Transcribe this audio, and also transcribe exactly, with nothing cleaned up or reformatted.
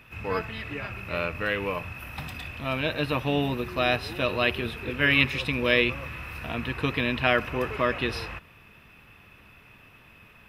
work uh, very well. Um, as a whole, the class felt like it was a very interesting way um, to cook an entire pork carcass.